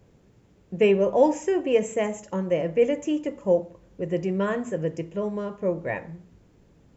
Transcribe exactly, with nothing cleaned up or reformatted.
They will also be assessed on their ability to cope with the demands of a diploma programme.